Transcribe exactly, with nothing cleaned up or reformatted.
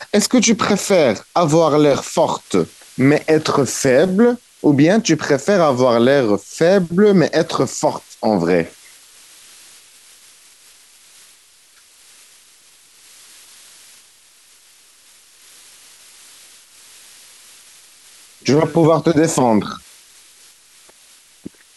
Est-ce que tu préfères avoir l'air forte mais être faible ou bien tu préfères avoir l'air faible mais être forte en vrai? Tu vas pouvoir te défendre.